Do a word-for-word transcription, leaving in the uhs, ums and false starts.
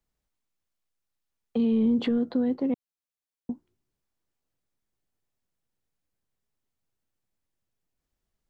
Eh, yo tuve teoría,